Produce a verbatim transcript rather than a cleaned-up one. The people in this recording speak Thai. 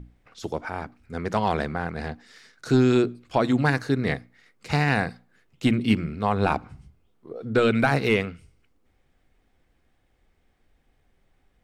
สุขภาพนะไม่ต้องเอาอะไรมากนะฮะคือพออายุมากขึ้นเนี่ยแค่กินอิ่มนอนหลับเดินได้เอง